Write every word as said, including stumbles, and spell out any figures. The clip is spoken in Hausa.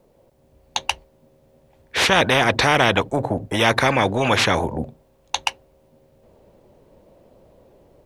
sha ɗaya a tara da uku ya kama goma sha huɗu.